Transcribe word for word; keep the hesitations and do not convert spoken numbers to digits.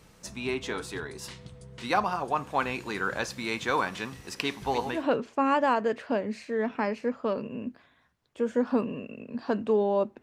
S V H O series. The Yamaha one point eight liter S V H O engine is capable of making 很发达的城市还是很就是很很多